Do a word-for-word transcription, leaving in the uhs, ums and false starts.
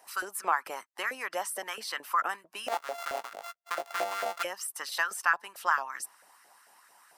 Foods Market. They're your destination for unbeatable gifts to show-stopping flowers.